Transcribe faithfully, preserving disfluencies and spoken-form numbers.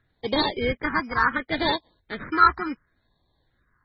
यदा एकः ग्राहकः अस्माकं